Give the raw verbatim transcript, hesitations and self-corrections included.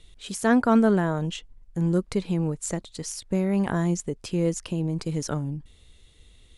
She sank on the lounge and looked at him with such despairing eyes that tears came into his own.